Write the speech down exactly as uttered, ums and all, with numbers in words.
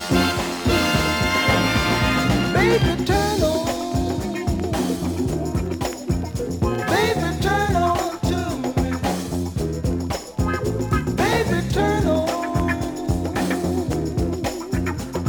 Baby, turn on. Baby, turn on to me. Baby, turn on.